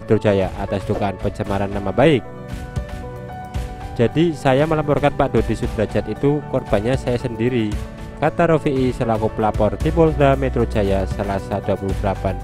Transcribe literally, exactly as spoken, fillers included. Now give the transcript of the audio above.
Metro Jaya atas dugaan pencemaran nama baik. Jadi saya melaporkan Pak Dodi Sudrajat itu korbannya saya sendiri, kata Rofi'i selaku pelapor di Polda Metro Jaya Selasa dua puluh delapan